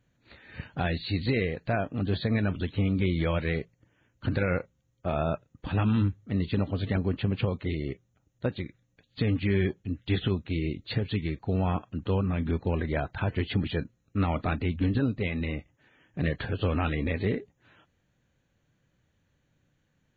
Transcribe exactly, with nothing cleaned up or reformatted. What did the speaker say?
아 시제 다 먼저 생각나부터 긴게 열에 근데 어 발람 매니저는 거기서 그냥 좀 저기 다지 전주 디소기 첩지기 공화 도나교 콜이야 다 조치무신 나왔다 대균전 때문에 아니 퇴소나리네데